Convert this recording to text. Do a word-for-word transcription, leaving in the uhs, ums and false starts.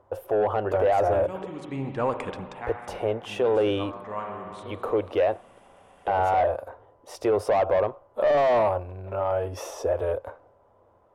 four hundred thousand was being delicate and potentially you could get uh, steel side bottom. Oh no, you said it.